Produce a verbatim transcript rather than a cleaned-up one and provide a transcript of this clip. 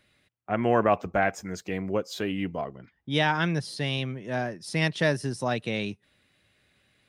I'm more about the bats in this game. What say you, Bogman? Yeah, I'm the same. Uh, Sanchez is like a